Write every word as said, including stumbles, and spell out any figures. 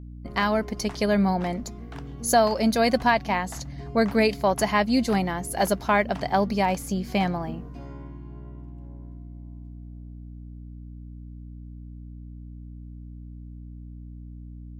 our particular moment. So enjoy the podcast. We're grateful to have you join us as a part of the L B I C family.